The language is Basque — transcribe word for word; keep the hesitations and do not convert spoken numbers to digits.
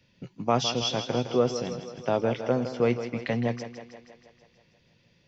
Baso sakratua zen, eta bertan zuhaitz bikainak zeuden.